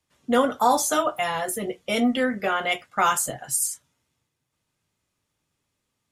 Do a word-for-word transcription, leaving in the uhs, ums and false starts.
known also as an endergonic process.